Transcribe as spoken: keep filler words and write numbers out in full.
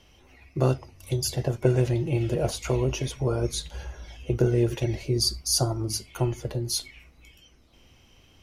But instead of believing in the astrologer's words, he believed in his son's confidence.